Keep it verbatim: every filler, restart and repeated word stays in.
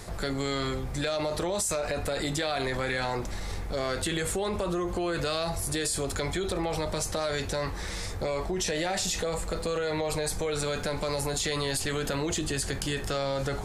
Как бы для матроса это идеальный вариант. Телефон под рукой, да, здесь вот компьютер можно поставить, там куча ящичков, которые можно использовать там по назначению, если вы там учитесь, какие-то документы